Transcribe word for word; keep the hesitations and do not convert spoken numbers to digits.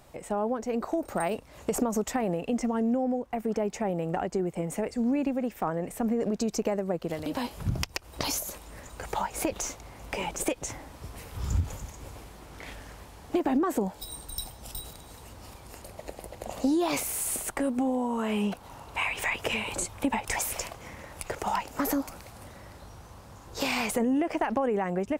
So I want to incorporate this muzzle training into my normal everyday training that I do with him. So it's really, really fun, and it's something that we do together regularly. Bevo, close. Good boy, sit. Good, sit. Nubo, muzzle. Yes, good boy. Very, very good. Nubo, twist. Good boy, muzzle. Yes, and look at that body language. Look.